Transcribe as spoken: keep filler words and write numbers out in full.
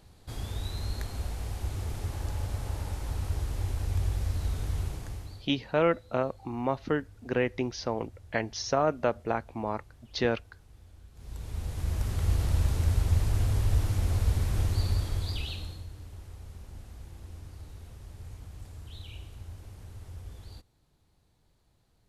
He heard a muffled grating sound and saw the black mark jerk.